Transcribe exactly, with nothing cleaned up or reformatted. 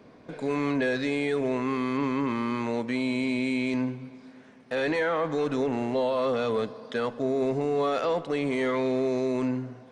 لكم نذير مبين أن اعبدوا الله واتقوه وأطيعون